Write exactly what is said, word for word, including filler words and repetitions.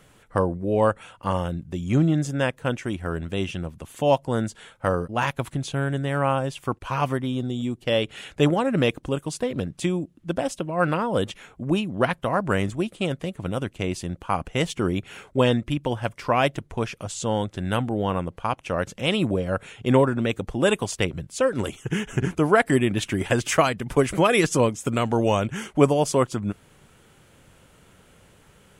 Her war on the unions in that country, her invasion of the Falklands, her lack of concern in their eyes for poverty in the U K. They wanted to make a political statement. To the best of our knowledge, we racked our brains. We can't think of another case in pop history when people have tried to push a song to number one on the pop charts anywhere in order to make a political statement. Certainly, the record industry has tried to push plenty of songs to number one with all sorts of